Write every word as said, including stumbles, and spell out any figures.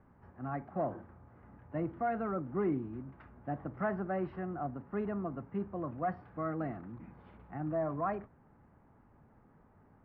and I quote, "They further agreed that the preservation of the freedom of the people of West Berlin and their right